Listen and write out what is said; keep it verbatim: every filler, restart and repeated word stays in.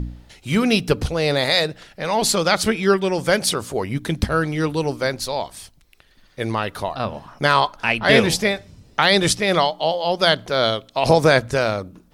You need to plan ahead, and also that's what your little vents are for. You can turn your little vents off in my car. Oh, now I, do. I understand. I understand all, all, all that. Uh, all that uh,